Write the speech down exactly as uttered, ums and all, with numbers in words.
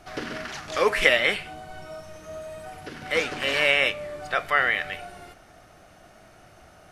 Okay. Hey, hey, hey, hey. Stop firing at me.